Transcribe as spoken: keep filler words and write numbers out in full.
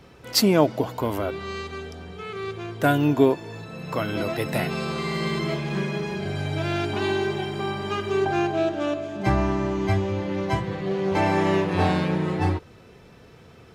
Tinha o Corcovado. Tango con lo que ten.